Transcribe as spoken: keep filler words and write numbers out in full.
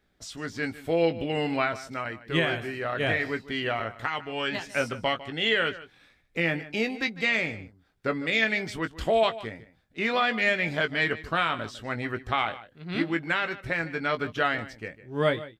This was in full bloom last night. There yes, were the uh, yes. game with the uh, Cowboys yes. and the Buccaneers. And in the game, the Mannings were talking. Eli Manning had made a promise when he retired. Mm-hmm. He would not attend another Giants game. Right.